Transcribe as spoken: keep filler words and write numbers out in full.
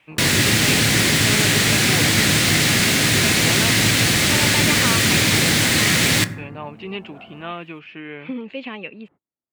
对，那我们今天主题呢就是非常有意思。